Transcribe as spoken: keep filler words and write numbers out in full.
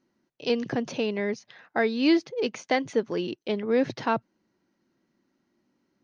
in containers are used extensively in rooftop